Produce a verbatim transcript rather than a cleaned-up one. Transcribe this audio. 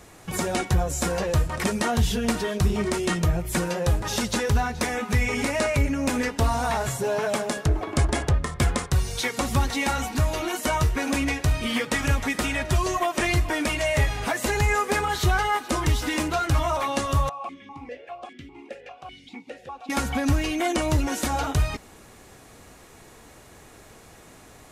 Pe mâine nu lăsa.